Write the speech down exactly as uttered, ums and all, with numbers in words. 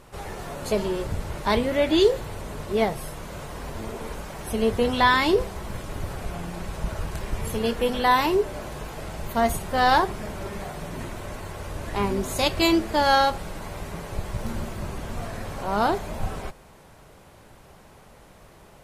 चलिए, are you ready? Yes. Sleeping line, sleeping line, first cup and second cup और